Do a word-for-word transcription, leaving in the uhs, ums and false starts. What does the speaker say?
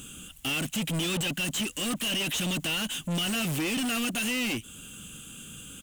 आर्थिक नियोजकाची अकार्यक्षमता मला वेड लावत आहे.